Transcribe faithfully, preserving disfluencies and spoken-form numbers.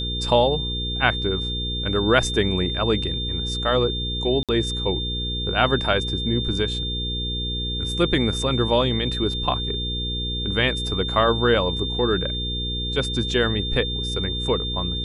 tall, active, and arrestingly elegant in a scarlet, gold-laced coat that advertised his new position, and slipping the slender volume into his pocket, advanced to the carved rail of the quarterdeck, just as Jeremy Pitt was setting foot upon the